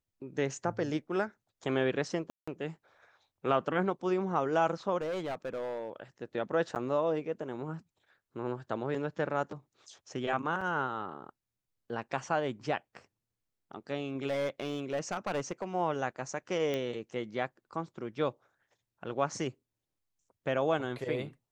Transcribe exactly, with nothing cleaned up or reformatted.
de esta película que me vi recientemente. La otra vez no pudimos hablar sobre ella, pero este, estoy aprovechando hoy que tenemos, no nos estamos viendo este rato. Se llama La casa de Jack. Aunque en inglés, en inglés aparece como la casa que, que Jack construyó, algo así. Pero bueno, en Ok. fin.